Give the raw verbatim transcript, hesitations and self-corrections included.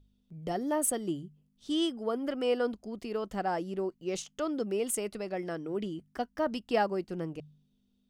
ಡಲ್ಲಾಸಲ್ಲಿ ಹೀಗ್ ಒಂದ್ರ್ ಮೇಲೊಂದ್ ಕೂತಿರೋ ಥರ ಇರೋ ಎಷ್ಟೊಂದ್ ಮೇಲ್ಸೇತುವೆಗಳ್ನ ನೋಡಿ ಕಕ್ಕಾಬಿಕ್ಕಿ ಆಗೋಯ್ತು ನಂಗೆ.